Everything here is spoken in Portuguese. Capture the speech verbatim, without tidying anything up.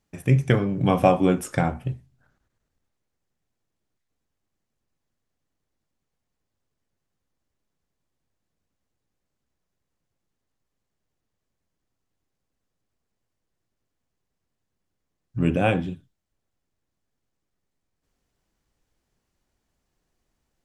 Mas tem que ter um- uma válvula de escape. Verdade?